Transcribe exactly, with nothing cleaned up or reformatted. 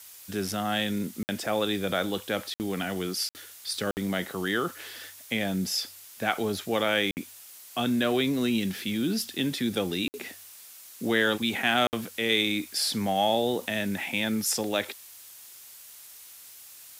design mentality that I looked up to when I was starting my career. And that was what I unknowingly infused into the league, where we have a small and hand select